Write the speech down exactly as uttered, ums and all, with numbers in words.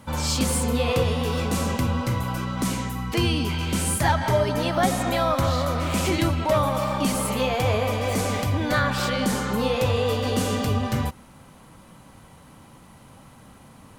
честней. Ты с собой не возьмешь любовь и свет наших дней.